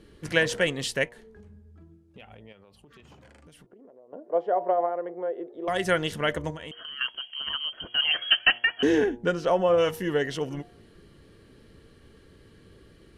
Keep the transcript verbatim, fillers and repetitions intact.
Een kleine spenen stack. Ja, ik denk dat het goed is. Dat is wel prima dan, hè? Maar als je afvraagt waarom ik mijn Elytra niet gebruik, ik heb nog maar één. Dat is allemaal uh, vuurwerkers op de